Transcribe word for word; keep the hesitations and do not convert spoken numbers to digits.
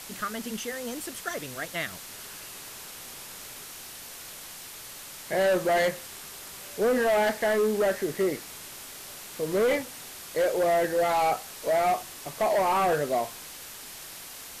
Be commenting, sharing, and subscribing right now. Hey everybody, when's the last time you brushed your teeth? For me, it was, uh, well, a couple of hours ago.